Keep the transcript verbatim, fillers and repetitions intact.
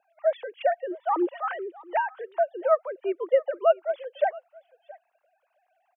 pressure checked, and sometimes doctors test to know when people get their blood pressure checked.